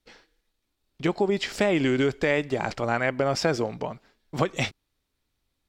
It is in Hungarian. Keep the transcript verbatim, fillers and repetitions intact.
Djokovic fejlődött-e egyáltalán ebben a szezonban? Vagy